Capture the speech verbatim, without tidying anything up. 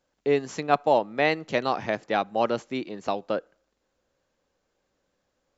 In Singapore men cannot have their modesty insulted